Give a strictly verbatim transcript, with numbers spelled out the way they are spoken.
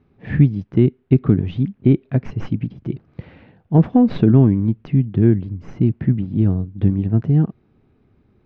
fluidité, écologie et accessibilité. En France, selon une étude de l'INSEE publiée en deux mille vingt et un,